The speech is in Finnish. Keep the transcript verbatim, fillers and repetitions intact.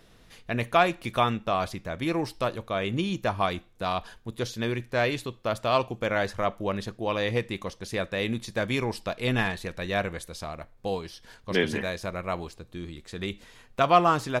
Ja ne kaikki kantaa sitä virusta, joka ei niitä haittaa, mutta jos sinne yrittää istuttaa sitä alkuperäisrapua, niin se kuolee heti, koska sieltä ei nyt sitä virusta enää sieltä järvestä saada pois, koska niin, sitä niin. ei saada ravuista tyhjiksi. Eli tavallaan sillä